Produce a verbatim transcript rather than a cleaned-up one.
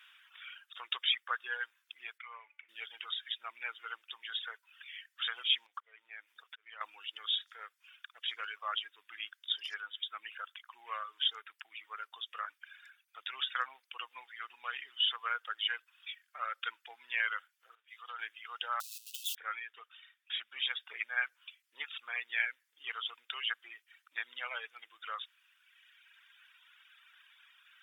V tomto případě je to poměrně dost významné vzhledem k tomu, že se především Ukrajině otevírá možnost například vyvážet obilí, což je jeden z významných artiklů a Rusové to používat jako zbraň. Na druhou stranu podobnou výhodu mají i Rusové, takže ten poměr výhoda nevýhoda strany je to přibližně stejné. Nicméně je rozhodnuto, že by neměla jedna nebo druhá.